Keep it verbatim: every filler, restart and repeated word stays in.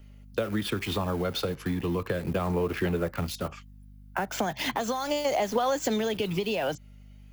that research is on our website for you to look at and download if you're into that kind of stuff. Excellent. As long as, as well as some really good videos.